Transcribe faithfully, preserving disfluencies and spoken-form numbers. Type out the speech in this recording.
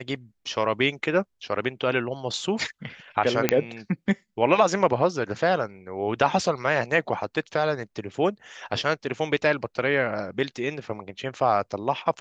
اجيب شرابين كده، شرابين تقال اللي هم الصوف، كلام بجد. عشان والله العظيم ما بهزر، ده فعلا وده حصل معايا هناك. وحطيت فعلا التليفون، عشان التليفون بتاعي البطاريه بيلت ان، فما كانش ينفع اطلعها.